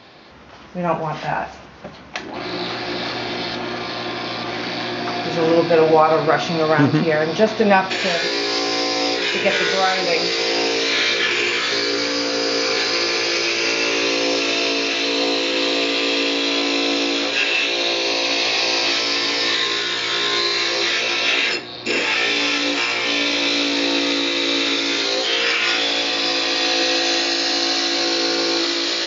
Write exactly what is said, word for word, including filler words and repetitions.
We don't want that. There's a little bit of water rushing around mm-hmm. here, and just enough to, to get the grinding.